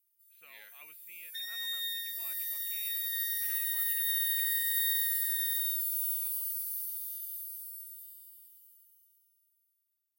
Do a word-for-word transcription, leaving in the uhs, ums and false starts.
So yeah. I was seeing, and I don't know, did you watch fucking, I know Dude, watch the Goof Troop. Oh, I love Goof.